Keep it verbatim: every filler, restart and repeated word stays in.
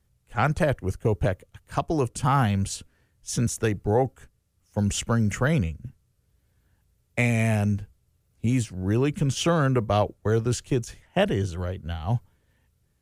contact with Kopech a couple of times since they broke from spring training. And he's really concerned about where this kid's head is right now.